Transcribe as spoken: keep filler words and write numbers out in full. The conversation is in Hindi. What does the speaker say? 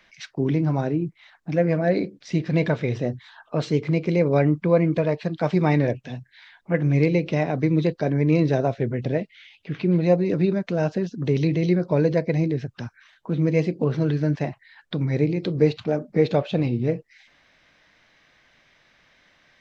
स्कूलिंग हमारी मतलब ये हमारी सीखने का फेस है, और सीखने के लिए वन टू वन इंटरेक्शन काफी मायने रखता है. बट मेरे लिए क्या है, अभी मुझे कन्वीनियंस ज्यादा बेटर है, क्योंकि मुझे अभी अभी मैं क्लासेस डेली डेली मैं कॉलेज जाके नहीं ले सकता, कुछ मेरी ऐसी पर्सनल रीजंस हैं. तो मेरे लिए तो बेस्ट बेस्ट ऑप्शन यही है.